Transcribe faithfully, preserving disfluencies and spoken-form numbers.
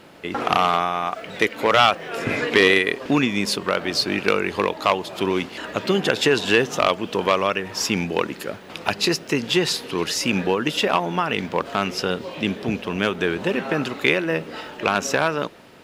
A decorat pe unii din supraviețuitorii Holocaustului. Atunci acest gest a avut o valoare simbolică. Aceste gesturi simbolice au o mare importanță din punctul meu de vedere pentru că ele lansează